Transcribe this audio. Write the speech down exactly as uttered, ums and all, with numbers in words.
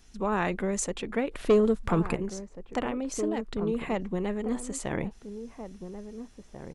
This is why I grow such a great field of pumpkins, that I may select a new head whenever necessary.